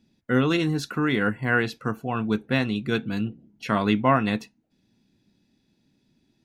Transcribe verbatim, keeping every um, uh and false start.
Early in his career, Harris performed with Benny Goodman, Charlie Barnet.